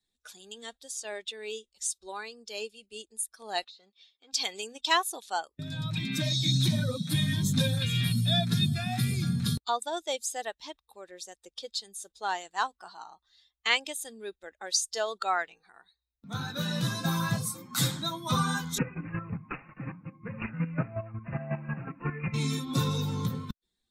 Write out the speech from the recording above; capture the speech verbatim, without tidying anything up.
cleaning up the surgery, exploring Davy Beaton's collection, and tending the castle folk. Although they've set up headquarters at the kitchen supply of alcohol, Angus and Rupert are still guarding her.